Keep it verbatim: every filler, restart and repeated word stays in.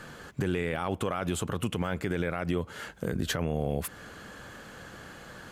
delle autoradio soprattutto, ma anche delle radio eh, diciamo